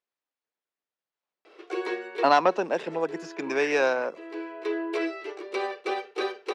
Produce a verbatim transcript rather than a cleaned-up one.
أنا عامةً آخر مرّة جيت إسكندرية